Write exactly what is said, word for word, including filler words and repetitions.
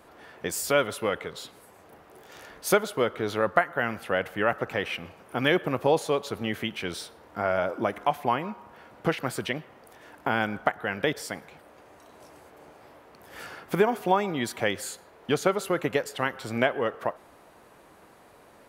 is service workers. Service workers are a background thread for your application, and they open up all sorts of new features, uh, like offline, push messaging, and background data sync. For the offline use case, your service worker gets to act as a network proxy.